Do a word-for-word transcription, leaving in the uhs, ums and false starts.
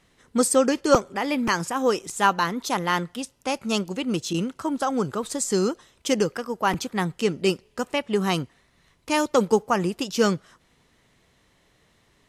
Một số đối tượng đã lên mạng xã hội rao bán tràn lan kit test nhanh covid mười chín không rõ nguồn gốc xuất xứ, chưa được các cơ quan chức năng kiểm định, cấp phép lưu hành. Theo Tổng cục Quản lý Thị trường,